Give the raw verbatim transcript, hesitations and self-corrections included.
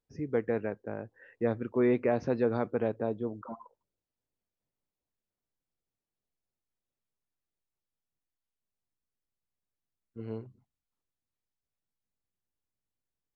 ही better रहता है, या फिर कोई एक ऐसा जगह पे रहता है जो गाँव। हम्म।